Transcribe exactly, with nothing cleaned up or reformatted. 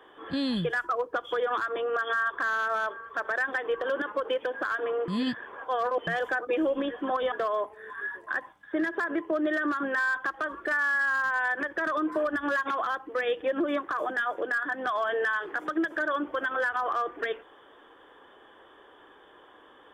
Mm. Kinakausap po yung aming mga kabarangay dito, lalo na po dito sa aming mm. koro, dahil kami ho mismo yung do. At sinasabi po nila ma'am na kapag ka, nagkaroon po ng langaw outbreak, yun ho yung kauna-unahan noon na kapag nagkaroon po ng langaw outbreak,